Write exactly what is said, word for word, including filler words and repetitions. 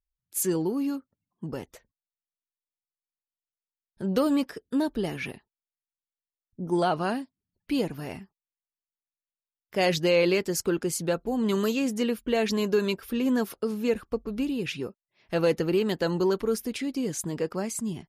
Целую, Бет. Домик на пляже. Глава первая. Каждое лето, сколько себя помню, мы ездили в пляжный домик Флинов вверх по побережью. В это время там было просто чудесно, как во сне.